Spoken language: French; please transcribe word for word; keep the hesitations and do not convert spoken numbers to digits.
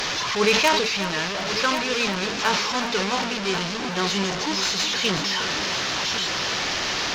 Pour les quarts de finale, Tamburini affronte Morbidelli dans une course sprint.